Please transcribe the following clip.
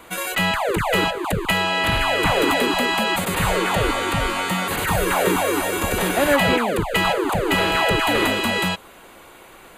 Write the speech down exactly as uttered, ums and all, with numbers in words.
Energy!